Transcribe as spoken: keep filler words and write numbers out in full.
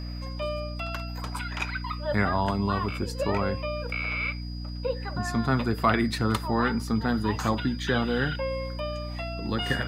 They're all in love with this toy. And sometimes they fight each other for it, and sometimes they help each other. But look at